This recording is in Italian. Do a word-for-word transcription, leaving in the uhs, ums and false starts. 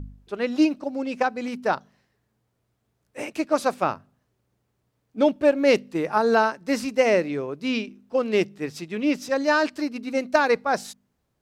nell'incomunicabilità. E che cosa fa? Non permette al desiderio di connettersi, di unirsi agli altri, di diventare passivo.